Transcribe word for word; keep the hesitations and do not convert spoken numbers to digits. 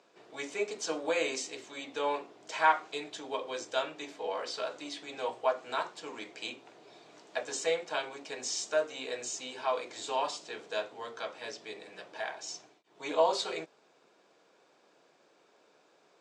we think it's a waste if we don't tap into what was done before, so at least we know what not to repeat. At the same time, we can study and see how exhaustive that workup has been in the past. We also